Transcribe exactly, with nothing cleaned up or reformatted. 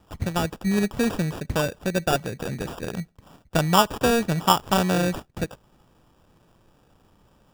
provide communication support for the beverage industry. The Monsters and Hot Farmers